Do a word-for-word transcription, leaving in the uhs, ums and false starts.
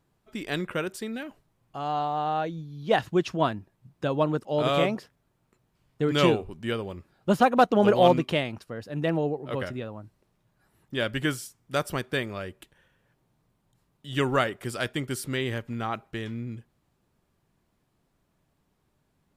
The end credit scene now? Uh, yes. Which one? The one with all the uh, Kangs? There were no, two. the other one. Let's talk about the one the with one... all the Kangs first, and then we'll, we'll okay. go to the other one. Yeah, because that's my thing. Like, you're right, because I think this may have not been